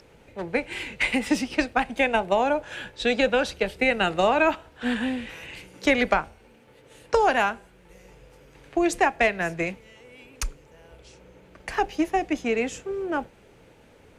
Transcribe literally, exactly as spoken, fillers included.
Εσύ είχες πάει και ένα δώρο, σου είχε δώσει και αυτή ένα δώρο mm-hmm. και λοιπά. Τώρα που είστε απέναντι, κάποιοι θα επιχειρήσουν να